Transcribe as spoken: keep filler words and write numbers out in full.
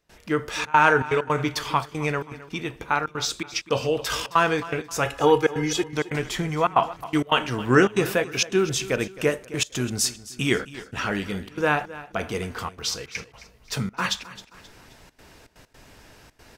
your pattern. You don't want to be talking in a repeated pattern of speech the whole time. It's like elevator music. They're going to tune you out. If you want to really affect your students, you got to get your students' ear. And how are you going to do that? By getting conversation to master.